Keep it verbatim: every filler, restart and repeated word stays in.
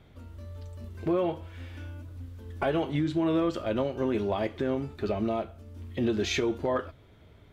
Well, I don't use one of those. I don't really like them because I'm not into the show part.